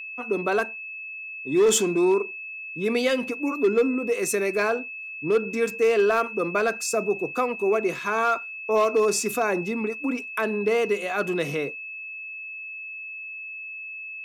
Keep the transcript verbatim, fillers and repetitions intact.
ɗo Balak, Youssou Ndour yimi yanki ɓurɗo lollude e Sénégal noddirte lamɗo Balak sabu ko kanko waɗi haa oɗo sifa jimri ɓuri andede e aduna he.